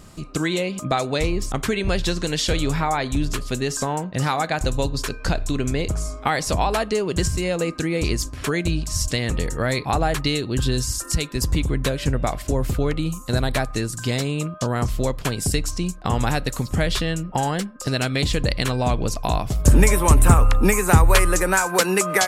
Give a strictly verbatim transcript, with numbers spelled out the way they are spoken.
three A by Waves. I'm pretty much just gonna show you how I used it for this song and how I got the vocals to cut through the mix. Alright, so all I did with this C L A three A is pretty standard, right? All I did was just take this peak reduction about four forty, and then I got this gain around four point six zero. Um, I had the compression on, and then I made sure the analog was off. Niggas want talk, niggas our way looking out what nigga got.